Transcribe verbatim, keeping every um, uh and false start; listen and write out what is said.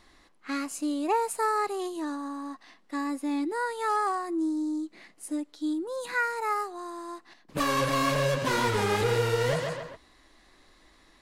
走れソリよ風のように月見原をパラルパラル